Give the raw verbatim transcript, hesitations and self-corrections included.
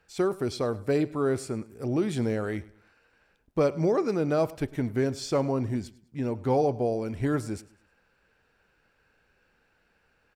surface are vaporous and illusionary, but more than enough to convince someone who's, you know, gullible and hears this